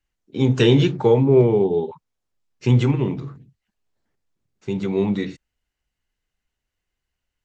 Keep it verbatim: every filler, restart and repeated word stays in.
Entende como fim de mundo. Fim de mundo e